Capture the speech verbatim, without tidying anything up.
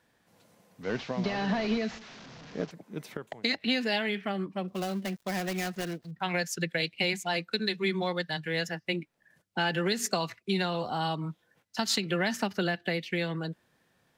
Very strong. Yeah, hi, here's... Yeah, it's, a, it's a fair point. Here's Ari from, from Cologne. Thanks for having us, and congrats to the great case. I couldn't agree more with Andreas. I think uh, the risk of, you know, um, touching the rest of the left atrium and